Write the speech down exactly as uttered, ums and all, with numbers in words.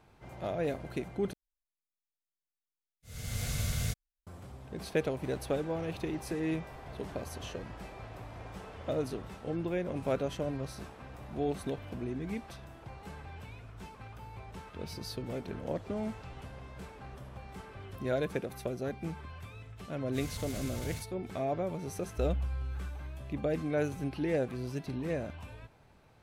Ah ja, okay, gut. Jetzt fährt auch wieder zweibahnig der I C E. So passt es schon. Also, umdrehen und weiter schauen, was, wo es noch Probleme gibt. Das ist soweit in Ordnung. Ja, der fährt auf zwei Seiten. Einmal links rum, einmal rechts rum. Aber, was ist das da? Die beiden Gleise sind leer. Wieso sind die leer?